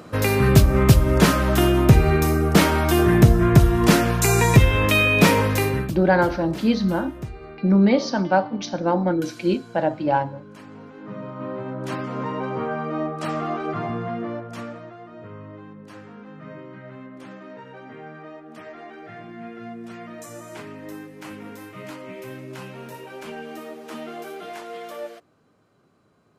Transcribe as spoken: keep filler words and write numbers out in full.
Durant el franquisme, només se'n va conservar un manuscrit per a piano.